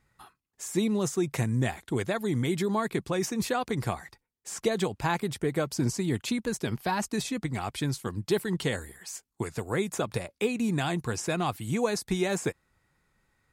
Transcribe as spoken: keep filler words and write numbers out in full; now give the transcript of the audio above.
Seamlessly connect with every major marketplace and shopping cart. Schedule package pickups and see your cheapest and fastest shipping options from different carriers with rates up to eighty-nine percent off U S P S.